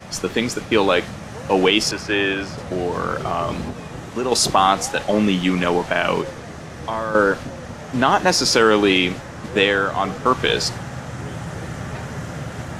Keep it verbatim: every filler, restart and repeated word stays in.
It's the things that feel like oases or um, little spots that only you know about are not necessarily there on purpose.